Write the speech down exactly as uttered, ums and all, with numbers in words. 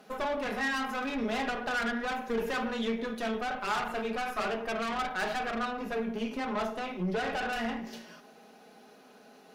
दोस्तों कैसे हैं आप सभी। मैं डॉक्टर आनंद व्यास फिर से अपने यूट्यूब चैनल पर आप सभी का स्वागत कर रहा हूं और आशा कर रहा हूं कि सभी ठीक है, मस्त हैं, एंजॉय कर रहे हैं।